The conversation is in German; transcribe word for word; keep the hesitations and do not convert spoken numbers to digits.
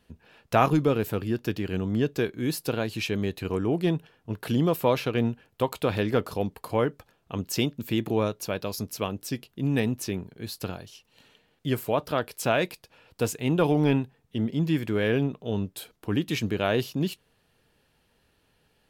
Darüber referierte die renommierte österreichische Meteorologin und Klimaforscherin Doktor Helga Kromp-Kolb am zehnten Februar zweitausendzwanzig in Nenzing, Österreich. Ihr Vortrag zeigt, dass Änderungen im individuellen und politischen Bereich nicht